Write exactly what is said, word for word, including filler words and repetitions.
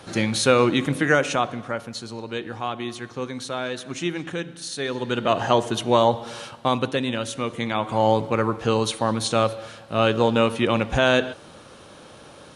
So you can figure out shopping preferences a little bit, your hobbies, your clothing size, which even could say a little bit about health as well. Um, but then, you know, smoking, alcohol, whatever, pills, pharma stuff. Uh, they'll know if you own a pet.